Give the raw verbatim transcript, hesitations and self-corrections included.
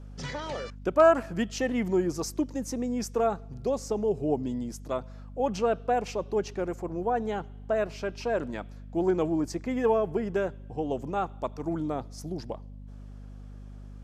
Тепер від чарівної заступниці міністра до самого міністра. Отже, перша точка реформування – перше червня, коли на вулиці Києва вийде головна патрульна служба.